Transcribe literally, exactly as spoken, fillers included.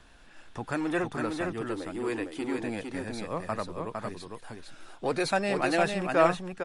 북한 문제를 둘러싼 요즘의 유엔의 기류 등에 대해서 알아보도록 하겠습니다. 오대사님 안녕하십니까?